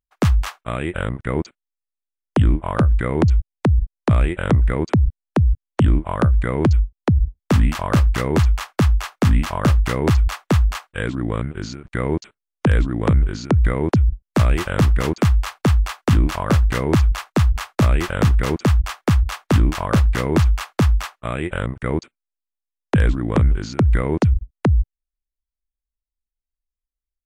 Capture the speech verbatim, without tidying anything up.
I am goat. You are goat. I am goat. You are goat. We are goat. We are goat. Everyone is a goat. Everyone is a goat. I am goat. You are goat. I am goat. You are goat. I am goat. Everyone is a goat.